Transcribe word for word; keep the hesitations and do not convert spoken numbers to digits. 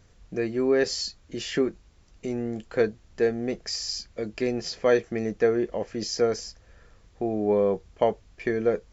the U S issued indictments against five military officers who were popular